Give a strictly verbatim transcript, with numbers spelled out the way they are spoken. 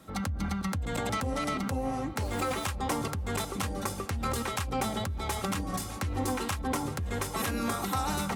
And my heart